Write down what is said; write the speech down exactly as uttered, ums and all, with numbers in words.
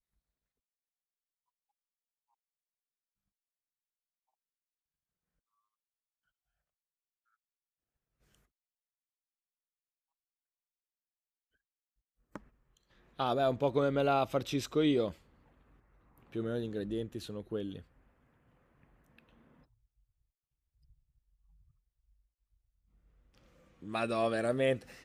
Ah, beh, un po' come me la farcisco io. Più o meno gli ingredienti sono quelli. Ma no, veramente.